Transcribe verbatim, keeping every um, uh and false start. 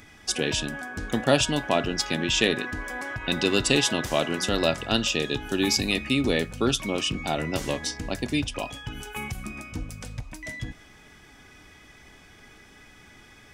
illustration, compressional quadrants can be shaded, and dilatational quadrants are left unshaded, producing a P-wave burst motion pattern that looks like a beach ball.